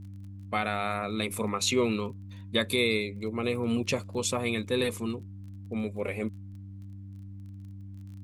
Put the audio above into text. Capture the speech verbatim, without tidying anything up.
para la información, ¿no? Ya que yo manejo muchas cosas en el teléfono, como por ejemplo